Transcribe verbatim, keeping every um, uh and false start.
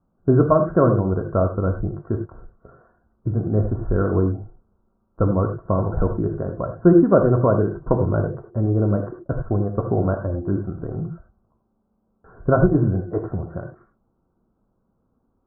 There's a bunch going on that it does that I think just isn't necessarily the most fun or healthiest gameplay. So if you've identified that it's problematic and you're going to make a swing at the format and do some things, then I think this is an excellent change.